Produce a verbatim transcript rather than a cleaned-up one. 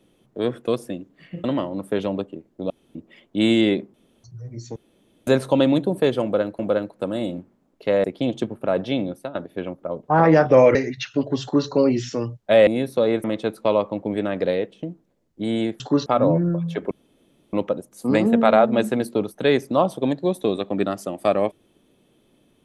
Eu tô sim. Tô mal no feijão daqui. E Delícia. eles comem muito um feijão branco, um branco também, que é sequinho, tipo fradinho, sabe? Feijão fra- Ai, fradinho. adoro. É tipo um cuscuz com isso. É isso, aí realmente eles colocam com vinagrete e Cuscuz. farofa. Hum, Tipo, no- bem separado, mas hum. você mistura os três. Nossa, fica muito gostoso a combinação. Farofa